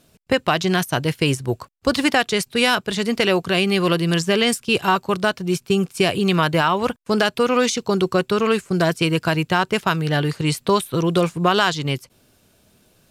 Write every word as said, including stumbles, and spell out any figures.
pe pagina sa de Facebook. Potrivit acestuia, președintele Ucrainei Volodymyr Zelensky a acordat distincția Inima de Aur fondatorului și conducătorului Fundației de Caritate Familia lui Hristos, Rudolf Balajineț,